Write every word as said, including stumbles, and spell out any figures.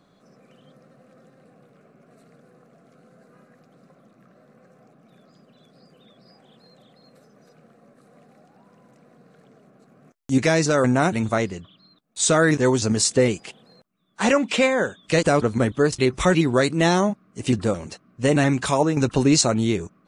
You guys are not invited. Sorry, there was a mistake. I don't care. Get out of my birthday party right now. If you don't, then I'm calling the police on you.